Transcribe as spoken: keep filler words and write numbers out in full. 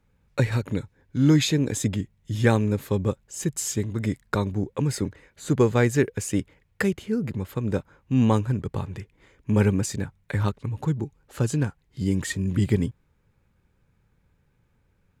ꯑꯩꯍꯥꯛꯅ ꯂꯣꯏꯁꯪ ꯑꯁꯤꯒꯤ ꯌꯥꯝꯅ ꯐꯕ ꯁꯤꯠ-ꯁꯦꯡꯕꯒꯤ ꯀꯥꯡꯕꯨ ꯑꯃꯁꯨꯡ ꯁꯨꯄꯔꯚꯥꯏꯖꯔ ꯑꯁꯤ ꯀꯩꯊꯦꯜꯒꯤ ꯃꯐꯝꯗ ꯃꯥꯡꯍꯟꯕ ꯄꯥꯝꯗꯦ, ꯃꯔꯝ ꯑꯁꯤꯅ ꯑꯩꯍꯥꯛꯅ ꯃꯈꯣꯏꯕꯨ ꯐꯖꯅ ꯌꯦꯡꯁꯤꯟꯕꯤꯒꯅꯤ ꯫